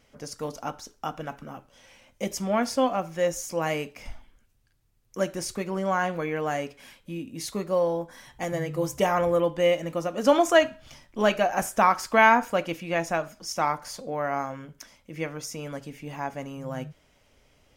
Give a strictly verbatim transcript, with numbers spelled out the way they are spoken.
Just goes up, up and up and up. It's more so of this like, like the squiggly line where you're like, you, you squiggle and then it goes down a little bit and it goes up. It's almost like, like a, a stocks graph. Like if you guys have stocks or, um, if you ever seen, like if you have any like